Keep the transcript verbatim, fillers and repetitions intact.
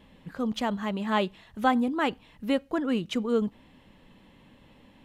hai nghìn không trăm hai mươi hai và nhấn mạnh việc Quân ủy Trung ương